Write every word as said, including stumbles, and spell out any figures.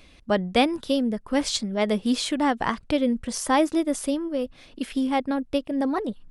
But then came the question whether he should have acted in precisely the same way if he had not taken the money.